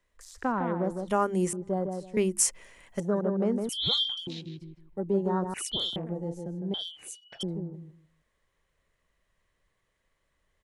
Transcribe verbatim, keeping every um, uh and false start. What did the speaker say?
sky rested on these dead streets, as though an immense were being outspread over this immense tomb.